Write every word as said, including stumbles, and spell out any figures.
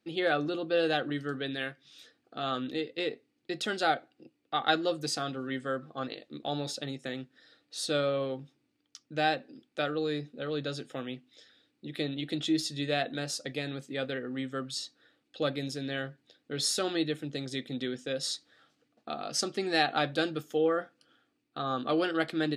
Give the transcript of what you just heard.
hear a little bit of that reverb in there. Um, it, it, it turns out I love the sound of reverb on almost anything, so that that really that really does it for me. You can you can choose to do that, mess again with the other reverbs plugins in there. There's so many different things you can do with this. Uh, something that I've done before, um, I wouldn't recommend it